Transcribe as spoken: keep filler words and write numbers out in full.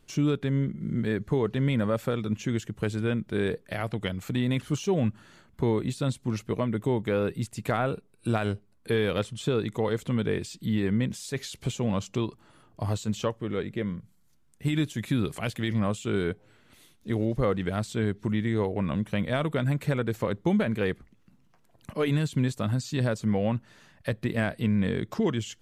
tyder det på, at det mener i hvert fald den tyrkiske præsident Erdogan. Fordi en eksplosion på Istanbuls berømte gågade İstiklal øh, resulterede i går eftermiddags i øh, mindst seks personers død og har sendt chokbølger igennem hele Tyrkiet, og faktisk virkelig også øh, Europa og diverse politikere rundt omkring. Erdogan, han kalder det for et bombeangreb, og indenrigsministeren, han siger her til morgen, at det er en øh, kurdisk